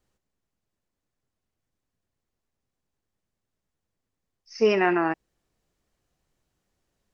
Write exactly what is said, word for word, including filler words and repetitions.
Sí, no, no.